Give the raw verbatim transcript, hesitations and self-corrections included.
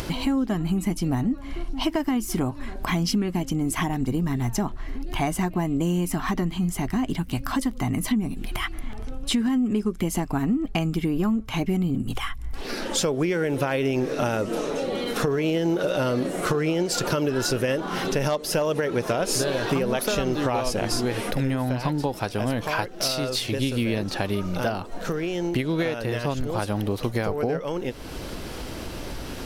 해오던 행사지만 해가 갈수록 관심을 가지는 사람들이 많아져 대사관 내에서 하던 행사가 이렇게 커졌다는 설명입니다. 주한 미국 대사관 앤드류 영 대변인입니다. So we are inviting uh, Korean um, Koreans to come to this event to help celebrate with us 네, the election process. 미국의 대통령 선거 과정을 같이 즐기기 위한 자리입니다. 미국의 대선 과정도 소개하고